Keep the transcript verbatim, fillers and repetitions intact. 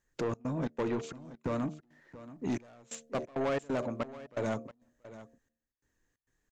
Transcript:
¿no? El pollo frito, ¿no? Y las papas la acompañan para, para